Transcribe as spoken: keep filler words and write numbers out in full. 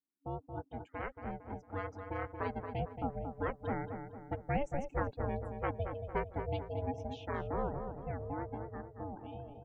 Entrapment was brought about by the faithful reflector. The Grace's countenance had the effect of making Missus Charlotte appear more than her full age.